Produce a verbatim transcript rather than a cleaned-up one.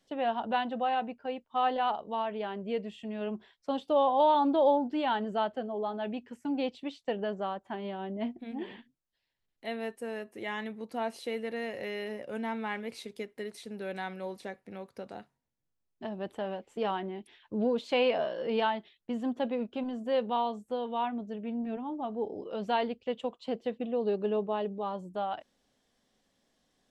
Tabii ha- bence bayağı bir kayıp hala var yani diye düşünüyorum. Sonuçta o, o anda oldu yani zaten olanlar. Bir kısım geçmiştir de zaten yani. Hı hı. Evet, evet, yani bu tarz şeylere e, önem vermek şirketler için de önemli olacak bir noktada. Evet, evet, yani bu şey e, yani bizim tabii ülkemizde bazda var mıdır bilmiyorum ama bu özellikle çok çetrefilli oluyor global bazda.